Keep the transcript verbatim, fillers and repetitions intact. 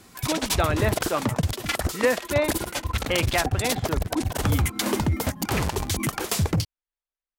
coude dans l'estomac. Le fait est qu'après ce coup de pied,